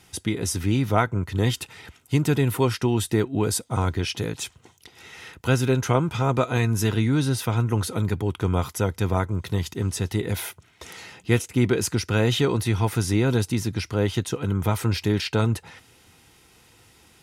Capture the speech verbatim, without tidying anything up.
das B S W-Wagenknecht, hinter den Vorstoß der U S A gestellt. Präsident Trump habe ein seriöses Verhandlungsangebot gemacht, sagte Wagenknecht im Z D F. Jetzt gebe es Gespräche und sie hoffe sehr, dass diese Gespräche zu einem Waffenstillstand